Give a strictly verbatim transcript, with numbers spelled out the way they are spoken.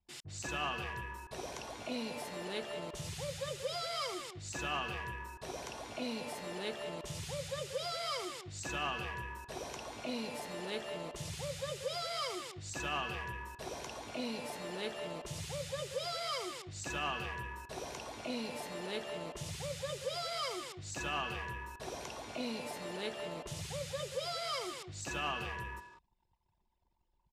Solid. It's liquid. It's liquid. Solid. It's liquid. It's liquid. Solid. It's liquid. It's liquid. Solid. It's liquid. It's liquid. Solid. It's liquid. It's liquid. Solid. It's liquid. It's liquid. Solid.